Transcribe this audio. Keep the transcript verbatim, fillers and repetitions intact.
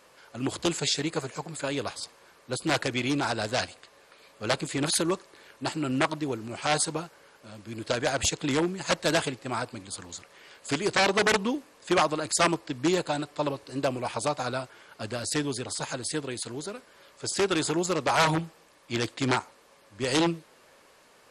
المختلفة الشريكة في الحكم في أي لحظة، لسنا كبيرين على ذلك، ولكن في نفس الوقت نحن النقد والمحاسبة بنتابعها بشكل يومي حتى داخل اجتماعات مجلس الوزراء. في الإطار ده برضو في بعض الأقسام الطبية كانت طلبت عندها ملاحظات على أداء السيد وزير الصحة للسيد رئيس الوزراء، فالسيد رئيس الوزراء دعاهم إلى اجتماع بعلم